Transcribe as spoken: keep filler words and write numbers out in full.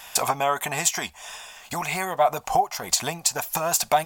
of American history. You'll hear about the portraits linked to the first bank